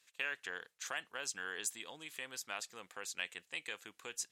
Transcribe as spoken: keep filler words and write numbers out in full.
character, Trent Reznor is the only famous masculine person I can think of who puts